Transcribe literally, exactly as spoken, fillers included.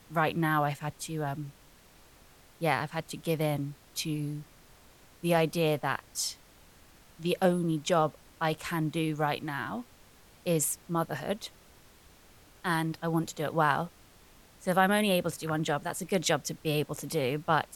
right now I've had to, um, yeah, I've had to give in to the idea that the only job I can do right now is motherhood, and I want to do it well. So if I'm only able to do one job, that's a good job to be able to do, but